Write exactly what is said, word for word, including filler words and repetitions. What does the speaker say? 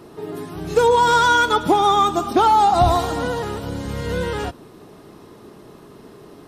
The one upon the throne.